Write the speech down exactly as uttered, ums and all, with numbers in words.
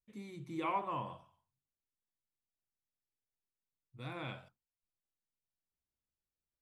Die Diana. Wer?